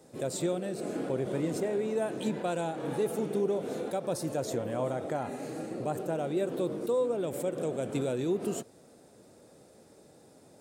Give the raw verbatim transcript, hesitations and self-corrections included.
Por experiencia de vida y para de futuro capacitaciones. Ahora acá va a estar abierto toda la oferta educativa de U T U S.